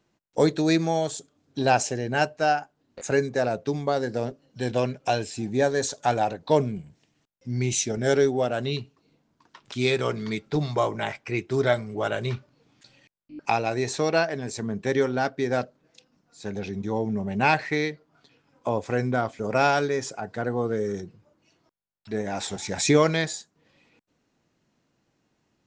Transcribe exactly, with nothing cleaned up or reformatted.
Hoy tuvimos la serenata frente a la tumba de don, de don Alcibiades Alarcón, misionero y guaraní. Quiero en mi tumba una escritura en guaraní. A las diez horas en el cementerio La Piedad se le rindió un homenaje, ofrendas florales a cargo de, de asociaciones.